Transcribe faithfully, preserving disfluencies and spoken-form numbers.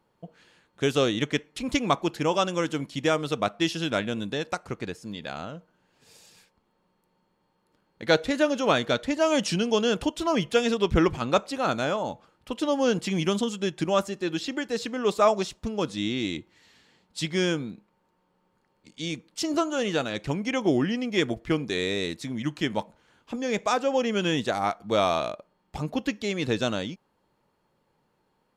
그래서 이렇게 팅팅 맞고 들어가는 걸 좀 기대하면서 맞대슛을 날렸는데 딱 그렇게 됐습니다. 그러니까 퇴장을 좀 아니까 퇴장을 주는 거는 토트넘 입장에서도 별로 반갑지가 않아요. 토트넘은 지금 이런 선수들이 들어왔을 때도 십일 대 십일로 싸우고 싶은 거지. 지금 이 친선전이잖아요. 경기력을 올리는 게 목표인데 지금 이렇게 막 한 명이 빠져버리면은 이제 아 뭐야 방코트 게임이 되잖아요.